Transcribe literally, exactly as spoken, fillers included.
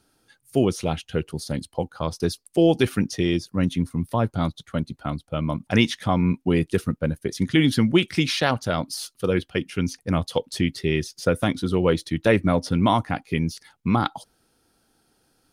forward slash Total Saints podcast. There's four different tiers ranging from five pounds to twenty pounds per month, and each come with different benefits, including some weekly shout outs for those patrons in our top two tiers. So thanks as always to Dave Melton, Mark Atkins, Matt